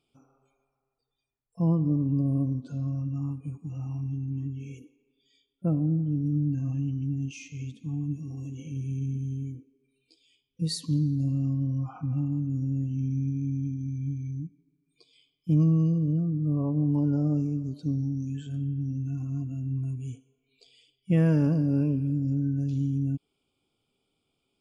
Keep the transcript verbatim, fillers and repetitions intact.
قال الله تعالى بقرآن مجيد أعوذ بالله من الشيطان الرجيم بسم الله الرحمن الرحيم إن الله وملائكته يصلون على النبي يا أيها الذين